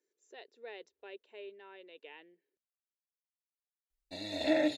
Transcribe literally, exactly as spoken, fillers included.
Set red by K nine again.